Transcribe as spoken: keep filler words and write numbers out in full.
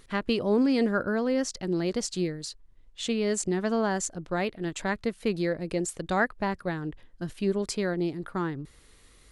Happy only in her earliest and latest years, she is, nevertheless, a bright and attractive figure against the dark background of feudal tyranny and crime.